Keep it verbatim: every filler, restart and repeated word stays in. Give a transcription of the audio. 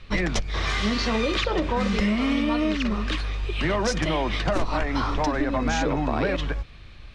The original terrifying story of a man who lived